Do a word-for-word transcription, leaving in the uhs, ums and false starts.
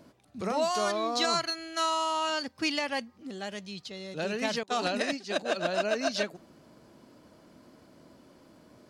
Pronto? Buongiorno, qui la, ra- la radice la di radice, la radice, la radice